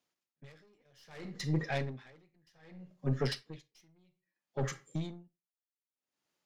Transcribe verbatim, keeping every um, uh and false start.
Mary erscheint mit einem Heiligenschein und verspricht Jimmy, auf ihn